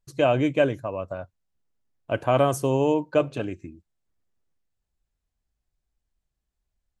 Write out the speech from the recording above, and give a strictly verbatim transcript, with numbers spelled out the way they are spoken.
उसके आगे क्या लिखा हुआ था? अठारह सौ कब चली थी?